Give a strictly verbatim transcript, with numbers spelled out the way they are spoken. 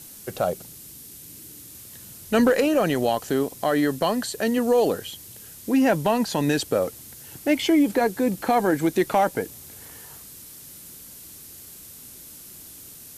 type. Number eight on your walkthrough are your bunks and your rollers. We have bunks on this boat. Make sure you've got good coverage with your carpet.